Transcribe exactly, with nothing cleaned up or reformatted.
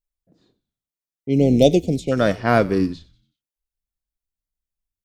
You know, another concern I have is